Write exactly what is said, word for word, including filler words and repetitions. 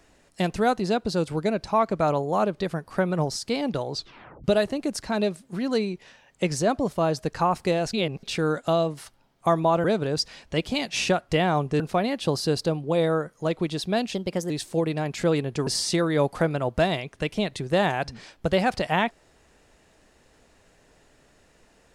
And throughout these episodes, we're going to talk about a lot of different criminal scandals, but I think it's kind of really exemplifies the Kafkaesque nature of our modern derivatives. They can't shut down the financial system where, like we just mentioned, because of these forty-nine trillion dollars a serial criminal bank, they can't do that, mm-hmm. but they have to act